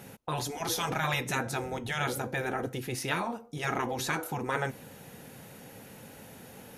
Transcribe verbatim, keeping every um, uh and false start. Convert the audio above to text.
Els murs són realitzats amb motllures de pedra artificial i arrebossat formant en